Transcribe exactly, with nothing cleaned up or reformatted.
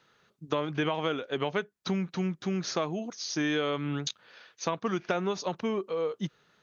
Dans des Marvel. Et ben en fait, Tung Tung Tung Sahur, c'est euh, c'est un peu le Thanos, un peu. Euh, il